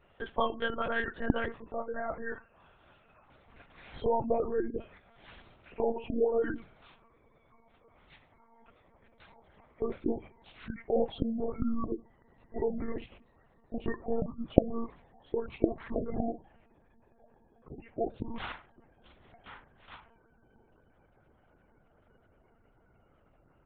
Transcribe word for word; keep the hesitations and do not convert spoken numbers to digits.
It's probably been about eight or ten days since I've been out here. So I'm about ready to throw some waves. Let's go see awesome right here. What I missed was that barbecue somewhere. So I can start showing up. Let's go through.